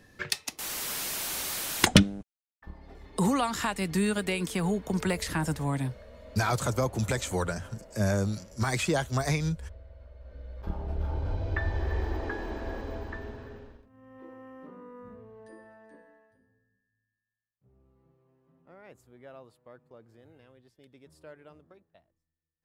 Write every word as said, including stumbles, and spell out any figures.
Hoe lang gaat dit duren, denk je? Hoe complex gaat het worden? Nou, het gaat wel complex worden. Uh, maar ik zie eigenlijk maar één... All right, so we got all the spark plugs in. Now we just need to get started on the brake pads.